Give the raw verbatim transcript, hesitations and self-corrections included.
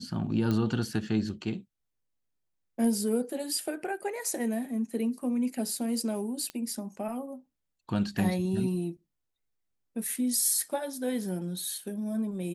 São. E as outras você fez o quê? As outras foi para conhecer, né? Entrei em comunicações na U S P, em São Paulo. Quanto tempo você fez? Aí eu fiz quase dois anos, foi um ano e meio.